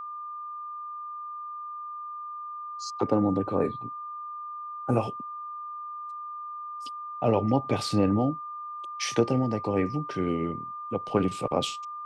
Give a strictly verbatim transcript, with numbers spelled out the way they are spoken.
Je suis totalement d'accord avec vous. Alors alors moi, personnellement, je suis totalement d'accord avec vous que la prolifération